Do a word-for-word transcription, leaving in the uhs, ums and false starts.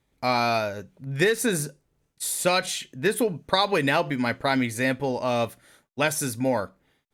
Uh, this is such, this will probably now be my prime example of less is more.